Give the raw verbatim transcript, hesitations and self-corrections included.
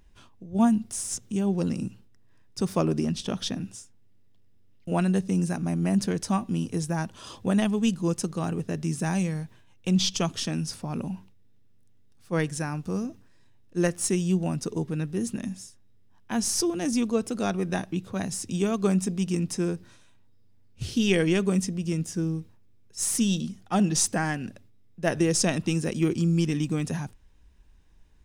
once you're willing to follow the instructions. One of the things that my mentor taught me is that whenever we go to God with a desire, instructions follow. For example, let's say you want to open a business. As soon as you go to God with that request, you're going to begin to hear, you're going to begin to see, understand that there are certain things that you're immediately going to have.